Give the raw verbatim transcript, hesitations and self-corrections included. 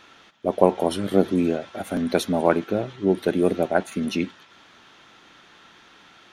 La qual cosa reduïa a fantasmagòrica l'ulterior debat fingit.